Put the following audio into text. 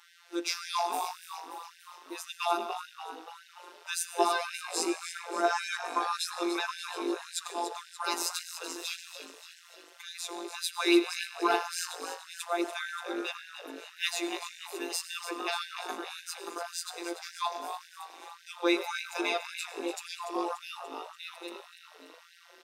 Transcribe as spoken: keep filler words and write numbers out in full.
The trail is the bun. This line you see right across the middle is called the rest position. Okay, so when this wave is at rest, it's right there in the middle. As you move this up and down, it creates a crest in a trail. The wave length and amplitude we'll talk more about in a minute.